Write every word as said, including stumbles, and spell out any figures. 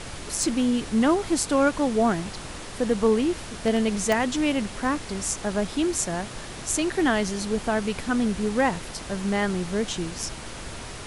to be no historical warrant for the belief that an exaggerated practice of ahimsa synchronizes with our becoming bereft of manly virtues.